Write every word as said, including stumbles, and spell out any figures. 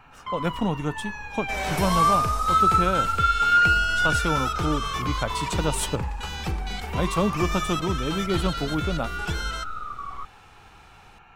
어, 내 폰 어디 갔지? 헐, 두고 왔나봐. 어떡해. 차 세워놓고 둘이 같이 찾았어요. 아니, 저는 그렇다 쳐도 내비게이션 보고 있던 나